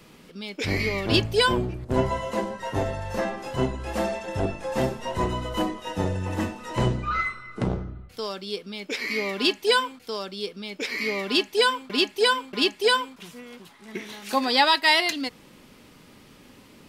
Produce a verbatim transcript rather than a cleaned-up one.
Meteoritio. Torie, meteoritio. Torie, meteoritio. Ritio, ritio. Como ya va a caer el meteorito.